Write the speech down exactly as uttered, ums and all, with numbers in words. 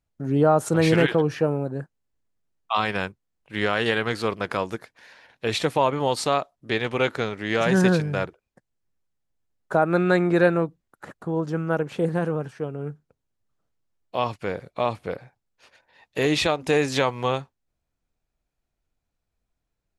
Rüyasına yine Aşırı kavuşamadı. aynen. Rüyayı elemek zorunda kaldık. Eşref abim olsa beni bırakın rüyayı seçin derdi. Karnından giren o k- kıvılcımlar bir şeyler var şu an onun. Ah be ah be. Eyşan Tezcan mı?